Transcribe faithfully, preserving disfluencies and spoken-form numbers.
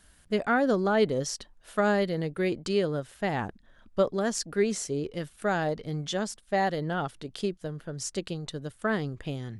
They are the lightest, fried in a great deal of fat, but less greasy if fried in just fat enough to keep them from sticking to the frying pan.